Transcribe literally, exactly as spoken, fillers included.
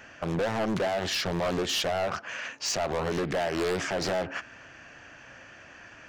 شنبه هم در شمال شرق سواحل دریای خزر